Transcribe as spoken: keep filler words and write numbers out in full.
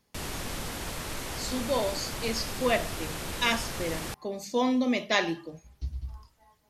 Su voz es fuerte, áspera, con fondo metálico.